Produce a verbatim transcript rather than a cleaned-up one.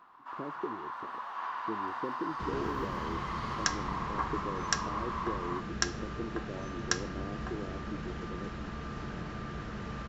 testing yourself. When your symptoms go away, and then after those five days, if your symptoms are gone, you wear a mask around people for the next